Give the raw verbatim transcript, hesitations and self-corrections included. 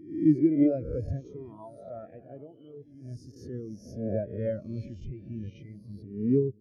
is going to be like potentially an all-star. I, I don't know if you necessarily see that there unless you're taking a chance on some real